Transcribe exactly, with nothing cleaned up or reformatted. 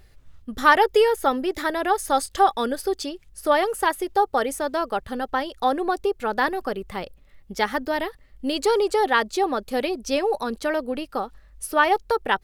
ଭାରତୀୟ ସମ୍ବିଧାନର ଷଷ୍ଠ ଅନୁସୂଚୀ ସ୍ୱୟଂଶାସିତ ପରିଷଦ ଗଠନ ପାଇଁ ଅନୁମତି ପ୍ରଦାନ କରିଥାଏ, ଯାହାଦ୍ୱାରା ନିଜ ନିଜ ରାଜ୍ୟ ମଧ୍ୟରେ ଯେଉଁ ଅଞ୍ଚଳଗୁଡ଼ିକ ସ୍ୱାୟତ୍ତପ୍ରାପ୍ତ